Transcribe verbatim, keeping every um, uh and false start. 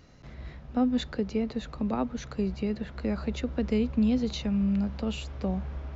бабушка дедушка бабушка и дедушка я хочу подарить незачем на то что